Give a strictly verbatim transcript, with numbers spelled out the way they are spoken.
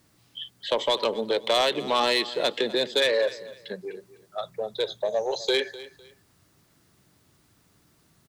Só falta algum detalhe, mas a tendência é essa, entendeu? Estou antecipando a você.